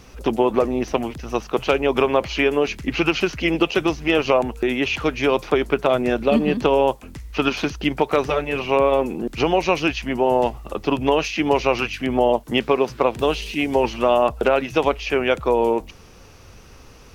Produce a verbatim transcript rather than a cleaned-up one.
To było dla mnie niesamowite zaskoczenie, ogromna przyjemność i przede wszystkim do czego zmierzam, jeśli chodzi o twoje pytanie. Dla mhm. mnie to przede wszystkim pokazanie, że, że można żyć mimo trudności, można żyć mimo niepełnosprawności, można realizować się jako